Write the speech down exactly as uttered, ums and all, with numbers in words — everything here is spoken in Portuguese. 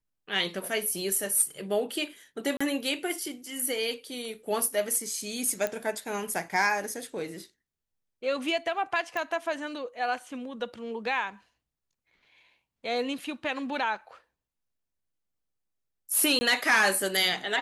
Ah, então faz isso. É é bom que não tem mais ninguém pra te dizer que quanto deve assistir, se vai trocar de canal nessa cara, essas coisas. Eu vi até uma parte que ela tá fazendo, ela se muda pra um lugar e aí ela enfia o pé num buraco. Sim, na casa, né? É na